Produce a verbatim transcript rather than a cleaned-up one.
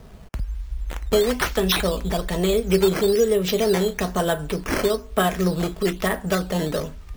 És extensor del canell dirigint-lo lleugerament cap a l'abducció per l'obliqüitat del tendó.